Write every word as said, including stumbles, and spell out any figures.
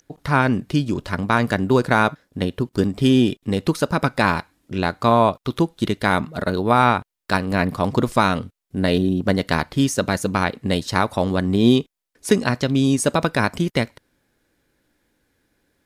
ทุกท่านที่อยู่ทางบ้านกันด้วยครับในทุกพื้นที่ในทุกสภาพอากาศและก็ทุกๆกิจกรรมหรือว่าการงานของคุณผู้ฟังในบรรยากาศที่สบายๆในเช้าของวันนี้ซึ่งอาจจะมีสภาพอากาศที่แตก